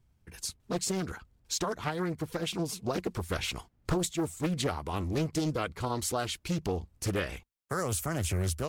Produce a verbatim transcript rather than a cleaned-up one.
Like Sandra. Start hiring professionals like a professional. Post your free job on linkedin dot com slash people today. Burrow's furniture is built